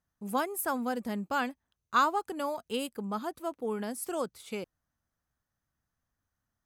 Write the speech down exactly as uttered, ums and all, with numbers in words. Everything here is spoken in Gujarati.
વનસંવર્ધન પણ આવકનો એક મહત્ત્વપૂર્ણ સ્રોત છે.